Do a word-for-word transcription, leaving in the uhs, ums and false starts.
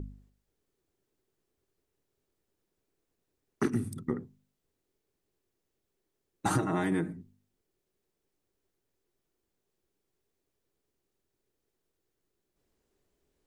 Aynen.